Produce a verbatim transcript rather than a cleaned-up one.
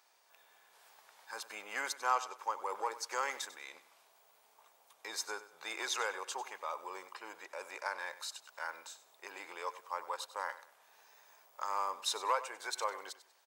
has been used now to the point where what it's going to mean is that the Israel you're talking about will include the, uh, the annexed and illegally occupied West Bank. Um, so the right to exist argument is